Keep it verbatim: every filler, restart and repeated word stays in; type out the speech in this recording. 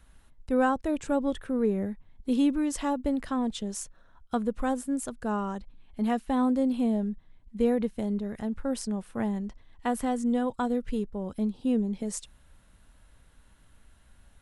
Throughout their troubled career, the Hebrews have been conscious of the presence of God and have found in Him their defender and personal friend, as has no other people in human history.